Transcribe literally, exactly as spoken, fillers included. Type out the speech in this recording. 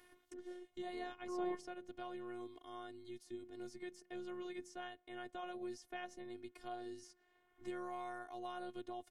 Yeah, yeah, I saw your set at the Belly Room on YouTube, and it was a good, it was a really good set, and I thought it was fascinating because there are a lot of adult